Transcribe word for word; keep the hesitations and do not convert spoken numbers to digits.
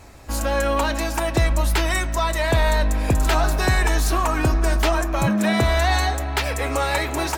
Стоять среди пустых планет. Звезды рисуют мне твой портрет. И в моих мыслях